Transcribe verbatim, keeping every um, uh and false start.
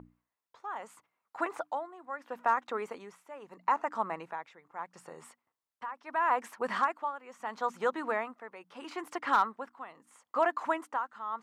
Plus, Quince only works with factories that use safe and ethical manufacturing practices. Pack your bags with high-quality essentials you'll be wearing for vacations to come with Quince. Go to quince dot com